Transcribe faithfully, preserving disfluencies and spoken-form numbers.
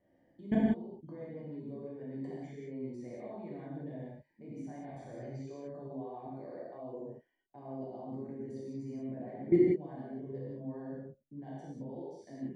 You know, Greg, when you go to a new country and you say, "Oh, you know, I'm gonna maybe sign up for a historical walk, or I'll I'll I'll go to this museum, but I really want a little bit more nuts and bolts," and